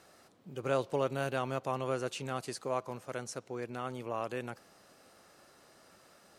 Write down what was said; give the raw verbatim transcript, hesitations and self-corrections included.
Dobré odpoledne, dámy a pánové, začíná tisková konference po jednání vlády, na